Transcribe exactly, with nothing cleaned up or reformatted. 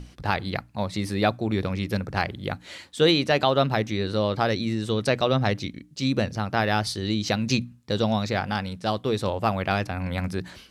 不太一样哦。其实要顾虑的东西真的不太一样，所以在高端排局的时候，他的意思是说，在高端排局基本上大家实力相近的状况下，那你知道对手的范围大概长什么样子，